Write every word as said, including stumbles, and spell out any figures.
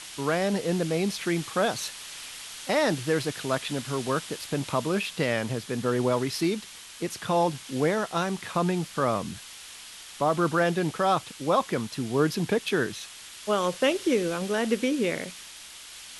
ran in the mainstream press. And there's a collection of her work that's been published and has been very well received. It's called Where I'm Coming From. Barbara Brandon Croft, welcome to Words and Pictures. Well, thank you. I'm glad to be here.